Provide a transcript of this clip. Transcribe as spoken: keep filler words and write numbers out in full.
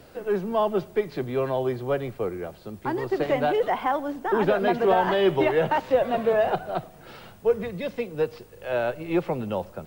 There's a marvellous picture of you on all these wedding photographs, and people I know, people saying, saying, who the hell was that? Who's that next to our Mabel? Yeah, yes. I don't remember it. But do, do you think that uh, you're from the North Country?